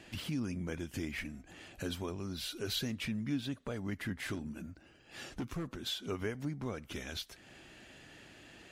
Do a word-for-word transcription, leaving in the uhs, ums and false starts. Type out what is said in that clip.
healing meditation, as well as Ascension music by Richard Schulman. The purpose of every broadcast